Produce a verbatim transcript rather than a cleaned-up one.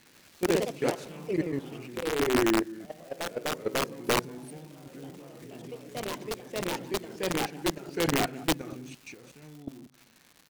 Ça m'est arrivé dans une situation où